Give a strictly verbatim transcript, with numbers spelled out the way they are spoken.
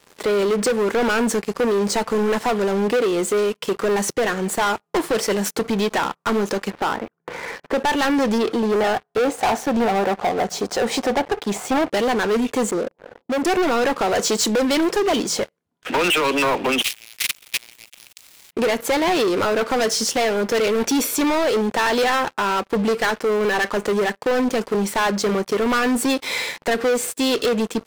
Leggevo un romanzo che comincia con una favola ungherese che con la speranza, o forse la stupidità, ha molto a che fare. Sto parlando di Lina e il sasso di Mauro Kovačić, è uscito da pochissimo per La nave di tesoro. Buongiorno Mauro Kovačić, benvenuto ad Alice. Buongiorno, buongiorno. Grazie a lei, Mauro Kovačić, lei è un autore notissimo in Italia, ha pubblicato una raccolta di racconti, alcuni saggi e molti romanzi, tra questi editi